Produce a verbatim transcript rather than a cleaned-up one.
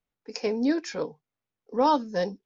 became neutral rather than